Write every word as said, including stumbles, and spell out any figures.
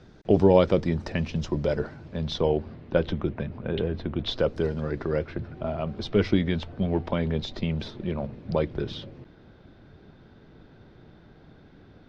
Overall, I thought the intentions were better, and so that's a good thing. It's a good step there in the right direction, um, especially against when we're playing against teams, you know, like this.